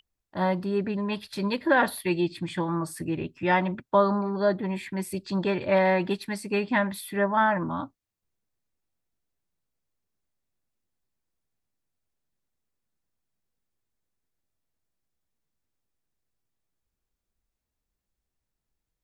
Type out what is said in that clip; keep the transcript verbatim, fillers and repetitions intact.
e, diyebilmek için ne kadar süre geçmiş olması gerekiyor? Yani bir bağımlılığa dönüşmesi için ge- e, geçmesi gereken bir süre var mı?